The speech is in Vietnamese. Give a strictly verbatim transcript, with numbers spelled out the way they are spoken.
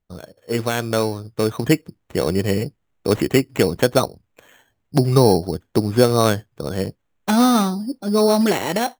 Evan đâu, tôi không thích kiểu như thế. Tôi chỉ thích kiểu chất giọng bùng nổ của Tùng Dương thôi, kiểu thế. Ờ, gu ông lạ đó.